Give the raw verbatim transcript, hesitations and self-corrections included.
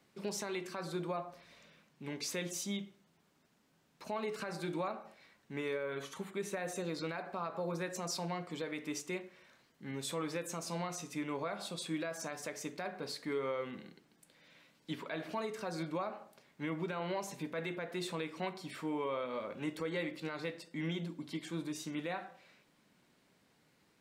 Ce qui concerne les traces de doigts, donc celle-ci prend les traces de doigts, mais euh, je trouve que c'est assez raisonnable par rapport au Z cinq cent vingt que j'avais testé. Euh, sur le Z cinq cent vingt, c'était une horreur. Sur celui-là, c'est assez acceptable parce que euh, il faut, elle prend les traces de doigts, mais au bout d'un moment, ça ne fait pas dépater sur l'écran qu'il faut euh, nettoyer avec une lingette humide ou quelque chose de similaire.